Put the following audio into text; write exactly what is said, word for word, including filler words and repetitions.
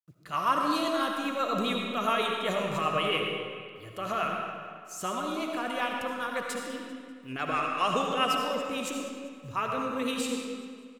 कार्येन अतीव अभियुक्तः इत्यहं भावये, यतः समये कार्यार्थं नागच्छति, न वा आहूतासु गोष्ठीषु भागं गृहीष्यति।